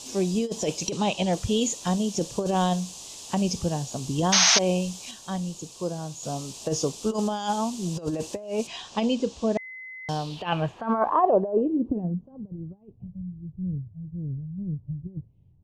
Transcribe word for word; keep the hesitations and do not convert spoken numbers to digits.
For you, it's like, to get my inner peace, I need to put on, I need to put on some Beyonce. I need to put on some Peso Pluma, Doble P. I need to put on um, Donna Summer. I don't know. You need to put on somebody, right? And then you just move and groove and move and groove.